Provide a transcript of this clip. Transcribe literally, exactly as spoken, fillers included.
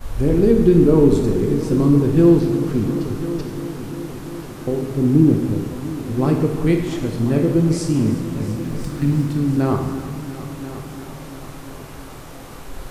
There lived in those days among the hills of Crete, called the Minotaur, the like of which has never been seen until now.